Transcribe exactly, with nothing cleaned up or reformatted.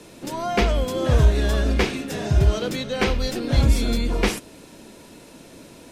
Whoa, yeah. You wanna be down with me?